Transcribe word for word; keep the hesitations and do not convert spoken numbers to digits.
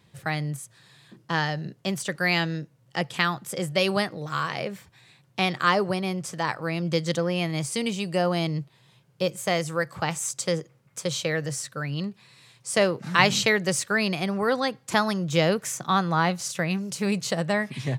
friends' um, Instagram accounts is they went live, and I went into that room digitally, and as soon as you go in, it says request to to share the screen. So I shared the screen, and we're like telling jokes on live stream to each other. Yeah.